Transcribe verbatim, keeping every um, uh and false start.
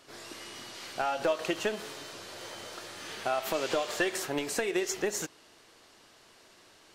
uh, dot kitchen uh, for the dot six, and you can see this this is